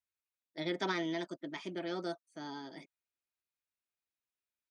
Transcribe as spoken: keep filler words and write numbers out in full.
ده غير طبعًا إن أنا كنت باحب الرياضة ف